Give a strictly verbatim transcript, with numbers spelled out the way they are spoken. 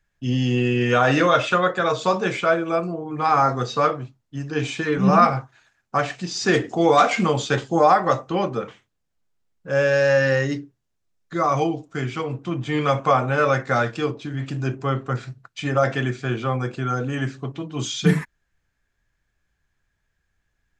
E aí eu achava que era só deixar ele lá no, na água, sabe? E deixei Uhum. lá, acho que secou, acho não, secou a água toda, é, e agarrou o feijão tudinho na panela, cara, que eu tive que depois para tirar aquele feijão daquilo ali, ele ficou tudo seco.